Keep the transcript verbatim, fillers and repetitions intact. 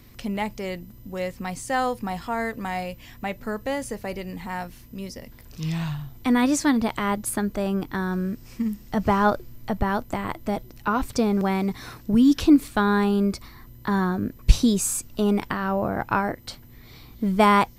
connected with myself, my heart, my my purpose if I didn't have music. Yeah. And I just wanted to add something um, about about that, that often when we can find um, peace in our art, that